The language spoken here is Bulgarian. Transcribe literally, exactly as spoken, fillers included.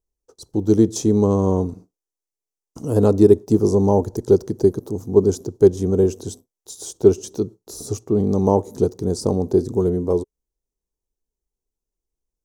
сподели, че има една директива за малките клетки, тъй като в бъдеще пет джи мрежите ще, ще разчитат също и на малки клетки, не само тези големи базови.